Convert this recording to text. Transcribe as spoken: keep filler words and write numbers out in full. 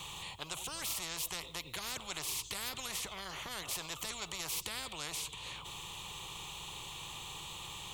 And the first is that, that God would establish our hearts, and that they would be established